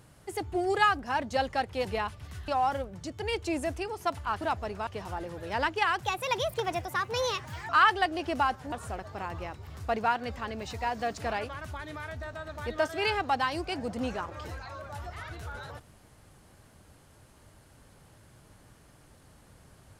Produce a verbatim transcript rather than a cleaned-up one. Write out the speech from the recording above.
से पूरा घर जल करके गया और जितनी चीजें थी वो सब पूरा परिवार के हवाले हो गई। हालांकि आग कैसे लगी इसकी वजह तो साफ नहीं है। आग लगने के बाद पूरा सड़क पर आ गया। परिवार ने थाने में शिकायत दर्ज कराई। ये तस्वीरें हैं बदायूं के गुधनी गांव की।